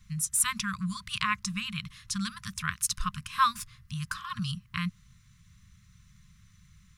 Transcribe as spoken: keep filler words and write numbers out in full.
Center will be activated to limit the threats to public health, the economy, and